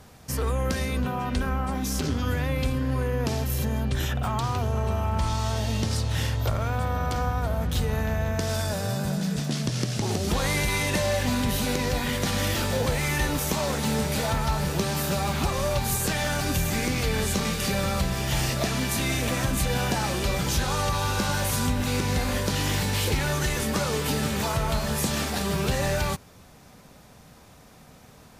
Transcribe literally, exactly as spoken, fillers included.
So rain on us and rain within our lives again. We're waiting here, waiting for you, God. With our hopes and fears we come, empty-handed, our Lord, draw us near. Heal these broken hearts and live.